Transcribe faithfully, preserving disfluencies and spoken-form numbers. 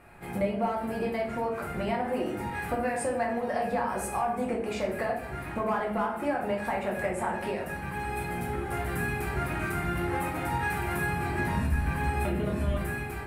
नई बात media network मियां Naveed, professor Mahmood Ayyaz और दीगर की शिरकत, मुबारकबाद दी और अपने ख्वाहिशात का इजहार किया।